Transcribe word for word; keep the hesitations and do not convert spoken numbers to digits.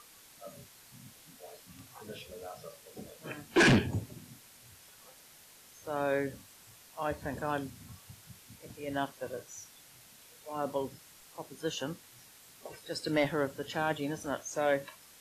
So I think I'm happy enough that it's a viable proposition. It's just a matter of the charging, isn't it? So